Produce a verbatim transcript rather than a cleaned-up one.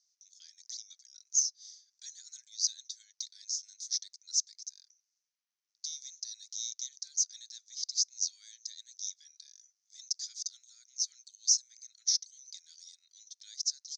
Reine Klimabilanz. Eine Analyse enthüllt die einzelnen versteckten Aspekte. Die Windenergie gilt als eine der wichtigsten Säulen der Energiewende. Windkraftanlagen sollen große Mengen an Strom generieren und gleichzeitig